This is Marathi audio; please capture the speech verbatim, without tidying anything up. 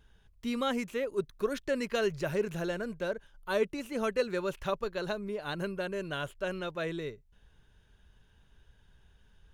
तिमाहीचे उत्कृष्ट निकाल जाहीर झाल्यानंतर आय.टी.सी. हॉटेल व्यवस्थापकाला मी आनंदाने नाचताना पाहिले.